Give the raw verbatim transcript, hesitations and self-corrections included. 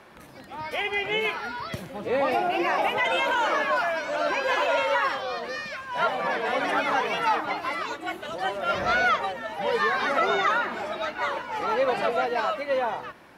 ¡Venga, venga, Diego! ¡Venga, Diego! Diego, salga ya, tire ya.